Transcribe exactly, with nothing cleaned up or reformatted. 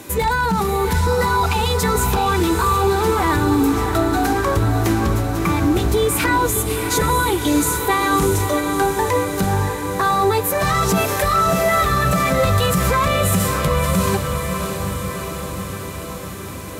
No, no angels forming all around. At Mickey's house, joy is found. Oh, it's magic all around at Mickey's place.